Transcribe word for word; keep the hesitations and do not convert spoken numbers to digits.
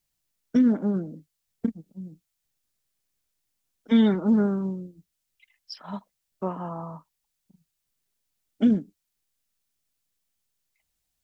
うんうん。うんうん。うんうん。そっか。うん。